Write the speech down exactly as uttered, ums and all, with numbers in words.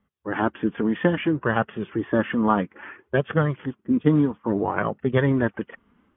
Perhaps it's a recession, perhaps it's recession-like. That's going to continue for a while, beginning that the